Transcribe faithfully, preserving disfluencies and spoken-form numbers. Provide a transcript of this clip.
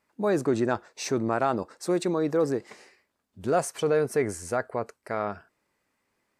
bo jest godzina siódma rano. Słuchajcie, moi drodzy, dla sprzedających zakładka